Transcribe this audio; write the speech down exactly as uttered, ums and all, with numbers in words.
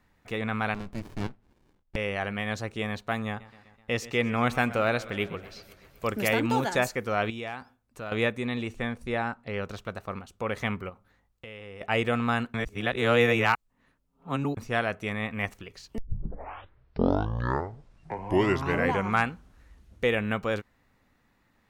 que hay una mala noticia, eh, al menos aquí en España, es que no están todas las películas. Porque hay muchas todas? que todavía, todavía tienen licencia eh, otras plataformas. Por ejemplo, eh, Iron Man y hoy dirá, la tiene Netflix. Puedes ver Iron Man, pero no puedes ver